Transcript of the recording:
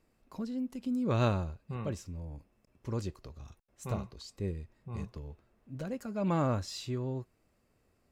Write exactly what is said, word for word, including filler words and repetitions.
個人的にはやっぱりそのプロジェクトがスタートして、うんえーと、誰かがまあ使用